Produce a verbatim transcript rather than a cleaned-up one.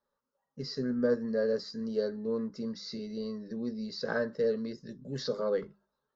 Iselmaden ara sen-yernun timsirin d wid yesɛan tarmit deg usɣri.